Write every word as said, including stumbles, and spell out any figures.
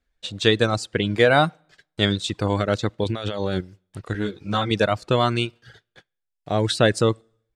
Jadena Springera. Neviem, či toho hráča poznáš, ale akože námi draftovaný. A už sa aj cel,